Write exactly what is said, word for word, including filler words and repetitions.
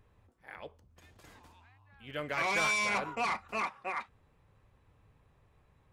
Help. You done got shot, son.